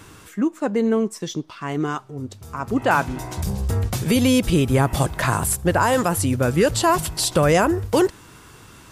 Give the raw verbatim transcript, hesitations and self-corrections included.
Flugverbindung zwischen Palma und Abu Dhabi. Willipedia Podcast mit allem, was Sie über Wirtschaft, Steuern und